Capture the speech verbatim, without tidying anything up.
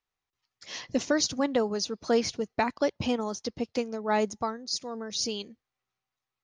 The first window was replaced with backlit panels depicting the ride's barnstormer scene.